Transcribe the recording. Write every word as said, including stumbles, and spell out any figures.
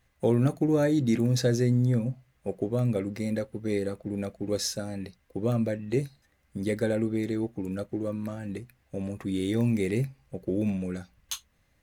Olunaku lwa Eid lunsaze nnyo okuba nga lugenda kubeera ku lunaku lwa Sunday kuba mbadde njagala lubeerewo ku lunaku lwa Monday omuntu yeeyongere okuwummula.